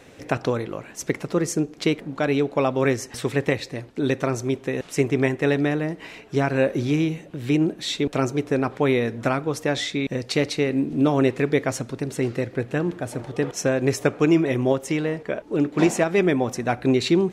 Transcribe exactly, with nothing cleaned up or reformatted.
spectatorilor. Spectatorii sunt cei cu care eu colaborez sufletește. Le transmit sentimentele mele, iar ei vin și transmit înapoi dragostea și ceea ce nouă ne trebuie ca să putem să interpretăm, ca să putem să ne stăpânim emoțiile, că în culise avem emoții, dar când ieșim